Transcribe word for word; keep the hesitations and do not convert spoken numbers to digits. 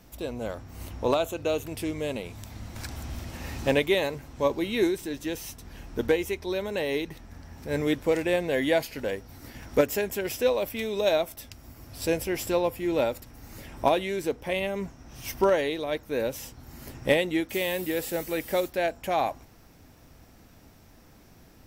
in there. Well, that's a dozen too many. And again, what we used is just the basic lemonade, and we'd put it in there yesterday. But since there's still a few left, since there's still a few left, I'll use a P A M spray like this, and you can just simply coat that top.